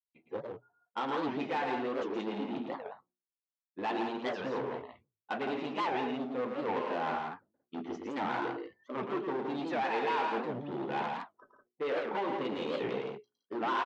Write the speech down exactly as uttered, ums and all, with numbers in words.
a modificare il loro stile di vita, l'alimentazione, a verificare il microbiota intestinale, soprattutto utilizzare l'agopuntura per contenere la